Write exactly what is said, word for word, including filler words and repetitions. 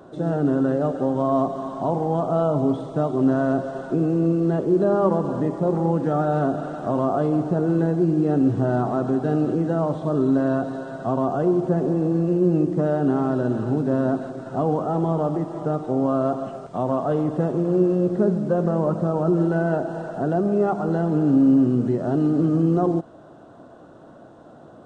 الإنسان ليطغى أن رآه استغنى إن إلى ربك الرجعى أرأيت الذي ينهى عبدا إذا صلى أرأيت إن كان على الهدى أو أمر بالتقوى أرأيت إن كذب وتولى ألم يعلم بأن الله